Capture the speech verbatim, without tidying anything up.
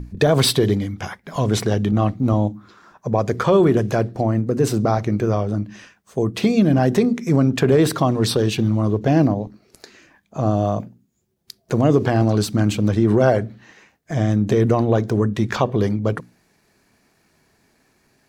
devastating impact. Obviously, I did not know about the COVID at that point, but this is back in two thousand fourteen. And I think even today's conversation in one of the panel, uh, the one of the panelists mentioned that he read, and they don't like the word decoupling, but